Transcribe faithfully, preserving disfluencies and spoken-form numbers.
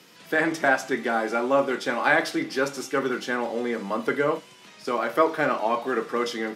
Fantastic guys, I love their channel. I actually just discovered their channel only a month ago, so I felt kind of awkward approaching them